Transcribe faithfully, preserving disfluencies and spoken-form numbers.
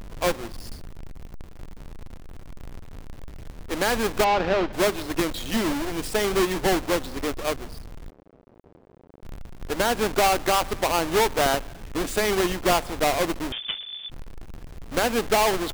others. Imagine if God held grudges against you in the same way you hold grudges against others. Imagine if God gossiped behind your back in the same way you gossip about other people. Imagine if God was as